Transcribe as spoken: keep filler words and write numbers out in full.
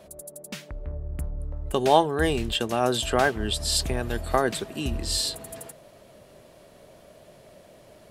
The long range allows drivers to scan their cards with ease.